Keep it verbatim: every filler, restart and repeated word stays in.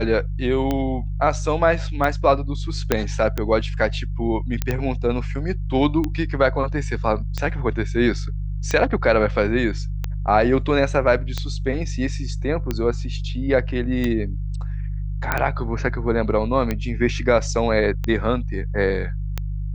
Olha, eu... Ação mais, mais pro lado do suspense, sabe? Eu gosto de ficar, tipo, me perguntando o filme todo o que, que vai acontecer. Falando, será que vai acontecer isso? Será que o cara vai fazer isso? Aí eu tô nessa vibe de suspense e esses tempos eu assisti aquele... Caraca, será que eu vou lembrar o nome? De investigação, é The Hunter, é...